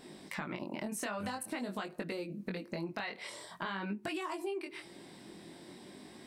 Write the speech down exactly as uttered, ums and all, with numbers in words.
coming. And so that's kind of like the big, the big thing. But, um, but yeah, I think